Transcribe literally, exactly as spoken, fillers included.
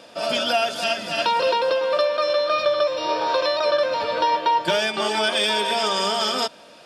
पिलाशी